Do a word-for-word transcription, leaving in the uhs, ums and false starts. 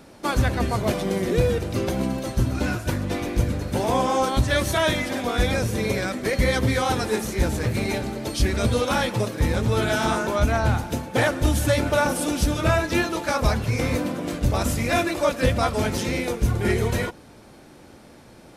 Zeca Pagodinho. Ontem eu saí de manhãzinha, peguei a viola, desci a serrinha. Chegando lá encontrei a Gorá, Beto sem braço, Jurandir do cavaquinho. Passeando encontrei Pagodinho, veio me